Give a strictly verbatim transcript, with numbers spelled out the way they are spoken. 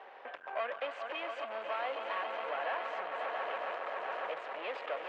और S P S mobile app द्वारा सुन सकते हैं। S P S dot